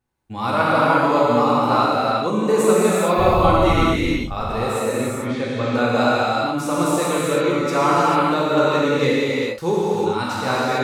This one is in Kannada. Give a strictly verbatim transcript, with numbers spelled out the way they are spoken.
ಮಾರಾಟ ಮಾಡುವಾಗ ಮಾತ್ರ ಒಂದೇ ಸಮಯ ಫಾಲೋ ಅಪ್ ಮಾಡ್ತೀವಿ, ಆದ್ರೆ ಸರ್ವಿಸ್ ವಿಷಯಕ್ಕೆ ಬಂದಾಗ ನಮ್ ಸಮಸ್ಯೆಗಳ ಬಗ್ಗೆ ವಿಚಾರಣೆ ಮಾಡಲಾಗ್ಬಿಡತ್ತೆ ನಿಮ್ಗೆ. ಥೂ, ನಾಚಿಕೆ ಆಗ್ಬೇಕು.